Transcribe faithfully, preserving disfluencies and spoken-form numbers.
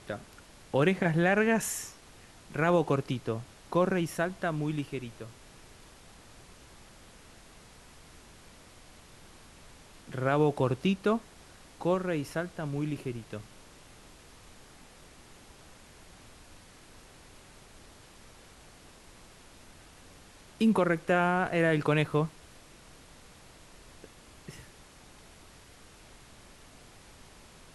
Orejas largas, rabo cortito. Corre y salta muy ligerito. Rabo cortito, corre y salta muy ligerito. Incorrecta, era el conejo.